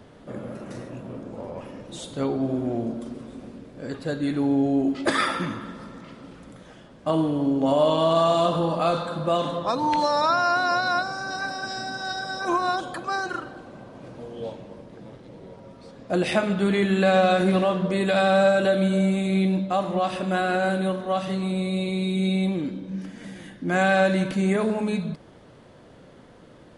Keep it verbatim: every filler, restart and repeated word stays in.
استووا اعتدلوا الله أكبر الله أكبر الحمد لله رب العالمين الرحمن الرحيم مالك يوم الدين